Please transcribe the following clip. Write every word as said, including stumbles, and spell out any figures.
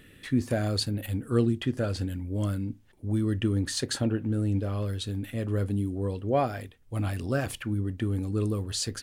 two thousand and early two thousand one, we were doing six hundred million dollars in ad revenue worldwide. When I left, we were doing a little over six